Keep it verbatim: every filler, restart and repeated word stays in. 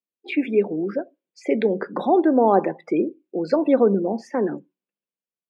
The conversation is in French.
L'étuvier rouge s'est donc grandement adapté aux environnements salins.